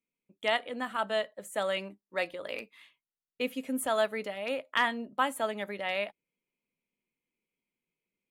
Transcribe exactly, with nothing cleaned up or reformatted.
get in the habit of selling regularly. If you can sell every day, and by selling every day,